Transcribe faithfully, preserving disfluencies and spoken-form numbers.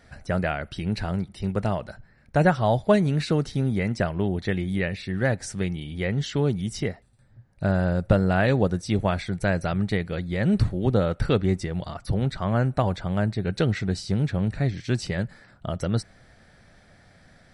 讲点平常你听不到的。大家好，欢迎收听演讲录，这里依然是 Rex 为你言说一切。呃，本来我的计划是在咱们这个沿途的特别节目啊，从长安到长安这个正式的行程开始之前啊，咱们